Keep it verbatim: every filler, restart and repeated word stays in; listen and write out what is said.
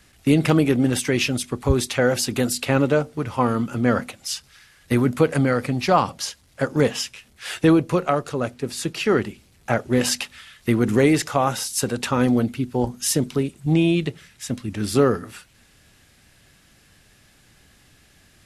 The incoming administration's proposed tariffs against Canada would harm Americans. They would put American jobs at risk. They would put our collective security at risk. They would raise costs at a time when people simply need, simply deserve